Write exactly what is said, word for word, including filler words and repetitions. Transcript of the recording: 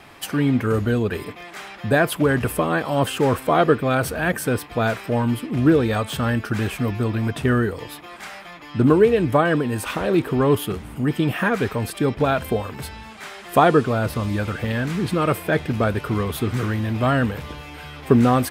extreme durability. That's where Defy offshore fiberglass access platforms really outshine traditional building materials. The marine environment is highly corrosive, wreaking havoc on steel platforms. Fiberglass, on the other hand, is not affected by the corrosive marine environment. From non